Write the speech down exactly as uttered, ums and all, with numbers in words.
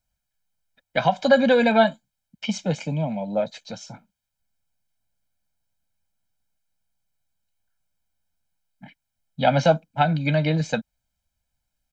Ya haftada bir öyle ben pis besleniyorum vallahi açıkçası. Ya mesela hangi güne gelirse